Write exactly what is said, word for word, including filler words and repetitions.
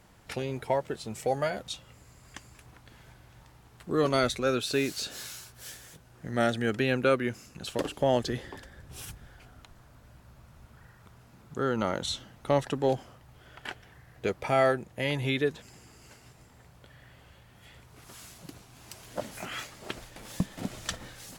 Clean carpets and floor mats. Real nice leather seats. Reminds me of B M W as far as quality. Very nice. Comfortable. They're powered and heated.